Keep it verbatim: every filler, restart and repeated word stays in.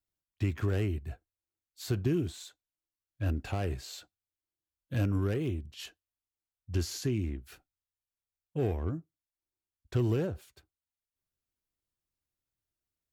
degrade, seduce, entice, enrage, deceive, or to lift.